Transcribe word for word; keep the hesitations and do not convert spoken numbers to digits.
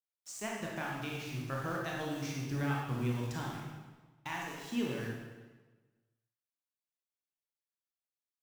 set the foundation for her evolution throughout the Wheel of Time. As a healer,